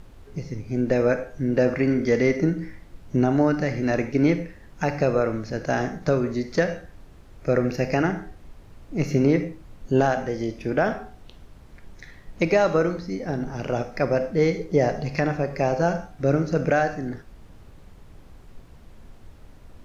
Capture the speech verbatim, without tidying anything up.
isin hin dabrin jedheetin namoota hin argineef akka barumsa ta'u jecha barumsa kana isiniif laadha jechuudha. Egaa barumsi an arraaf qabadhee dhiyaadhe kana fakkaata. Barumsa biraatiin